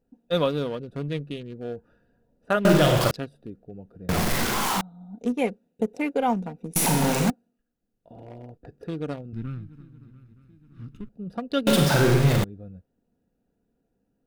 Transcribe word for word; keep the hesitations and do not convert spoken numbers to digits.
네, 맞아요. 완전 전쟁 게임이고 사람들이랑 같이 할 수도 있고 막 그래요. 아, 이게 배틀그라운드랑 비슷한 거예요? 어, 배틀그라운드는 조금 성격이 좀 다르긴 해요, 이거는.